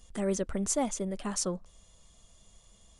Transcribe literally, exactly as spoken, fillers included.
There is a princess in the castle.